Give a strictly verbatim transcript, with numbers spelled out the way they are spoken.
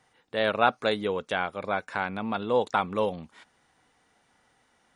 ได้รับประโยชน์จากราคาน้ำมันโลกต่ำลง